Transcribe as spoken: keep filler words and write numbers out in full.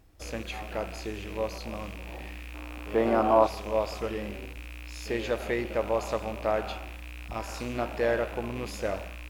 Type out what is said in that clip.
santificado seja o vosso nome. Venha a nós o vosso reino. Seja feita a vossa vontade, assim na terra como no céu.